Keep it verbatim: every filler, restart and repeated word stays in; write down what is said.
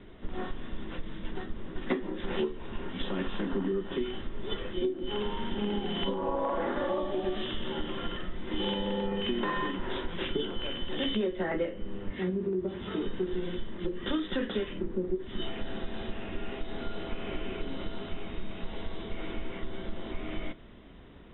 Besides Central Europe team. Yeterli. Tuz Türkiye.